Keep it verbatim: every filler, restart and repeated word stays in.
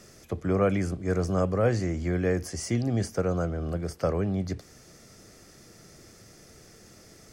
что плюрализм и разнообразие являются сильными сторонами многосторонней дипломатии.